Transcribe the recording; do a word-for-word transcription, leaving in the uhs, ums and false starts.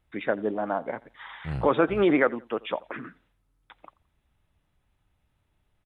ufficiale dell'anagrafe. Mm. Cosa significa tutto ciò?